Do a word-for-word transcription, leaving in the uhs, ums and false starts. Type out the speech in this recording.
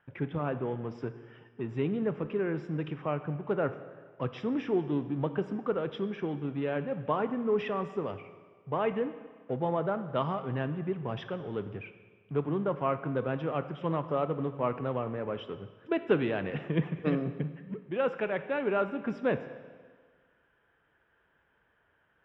kötü halde olması, zenginle fakir arasındaki farkın bu kadar açılmış olduğu, bir makasın bu kadar açılmış olduğu bir yerde Biden'ın o şansı var. Biden, Obama'dan daha önemli bir başkan olabilir. Ve bunun da farkında. Bence artık son haftalarda bunun farkına varmaya başladı. Kısmet tabii yani. Biraz karakter, biraz da kısmet.